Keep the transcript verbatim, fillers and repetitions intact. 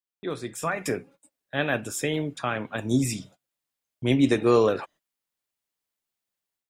He was excited and at the same time uneasy. Maybe the girl at